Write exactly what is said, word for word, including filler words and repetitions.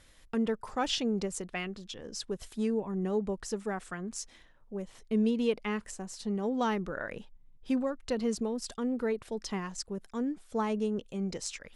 Under crushing disadvantages, with few or no books of reference, with immediate access to no library, he worked at his most ungrateful task with unflagging industry.